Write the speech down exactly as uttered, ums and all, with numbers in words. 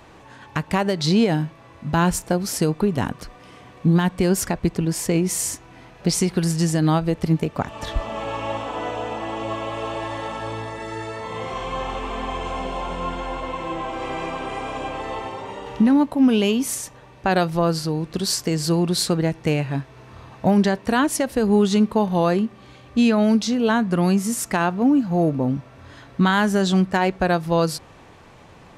A cada dia basta o seu cuidado. Em Mateus capítulo seis, versículos dezenove a trinta e quatro. Não acumuleis para vós outros tesouros sobre a terra, onde a traça e a ferrugem corrói e onde ladrões escavam e roubam. Mas ajuntai para vós